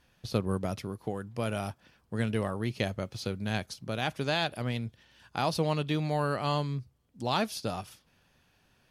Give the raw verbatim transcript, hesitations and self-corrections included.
episode we're about to record, but uh, we're going to do our recap episode next. But after that, I mean, I also want to do more um, live stuff.